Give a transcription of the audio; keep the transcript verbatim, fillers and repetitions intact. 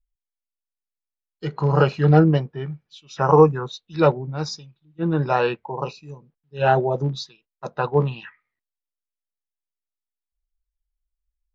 Ecorregionalmente, sus arroyos y lagunas se incluyen en la ecorregión de agua dulce Patagonia.